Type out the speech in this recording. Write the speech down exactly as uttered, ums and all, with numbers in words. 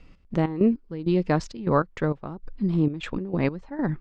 Then Lady Augusta York drove up, and Hamish went away with her.